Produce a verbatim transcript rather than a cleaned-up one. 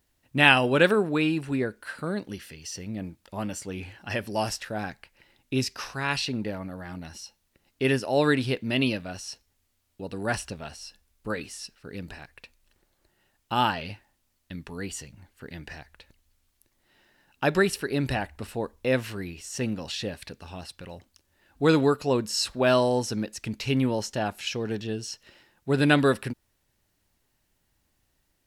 Now, whatever wave we are currently facing, and honestly, I have lost track, is crashing down around us. It has already hit many of us, while the rest of us brace for impact. I am bracing for impact. I brace for impact before every single shift at the hospital, where the workload swells amidst continual staff shortages, where the number of con-